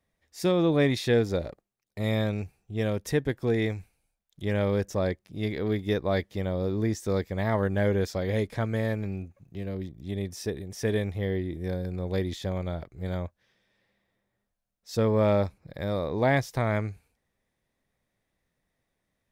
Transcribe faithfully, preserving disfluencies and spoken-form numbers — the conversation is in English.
So the lady shows up, and, you know, typically, you know, it's like, you, we get like, you know, at least like an hour notice, like, hey, come in and, you know, you need to sit and sit in here, you know, and the lady's showing up, you know. So, uh, uh last time,